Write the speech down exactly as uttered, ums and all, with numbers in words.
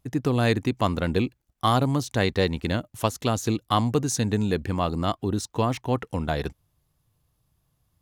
ആയിരത്തി തൊള്ളായിരത്തി പന്ത്രണ്ടിൽ ആർഎംഎസ് ടൈറ്റാനിക്കിന് ഫസ്റ്റ് ക്ലാസിൽ അമ്പത് സെന്റിന് ലഭ്യമാകുന്ന ഒരു സ്ക്വാഷ് കോട്ട് ഉണ്ടായിരുന്നു.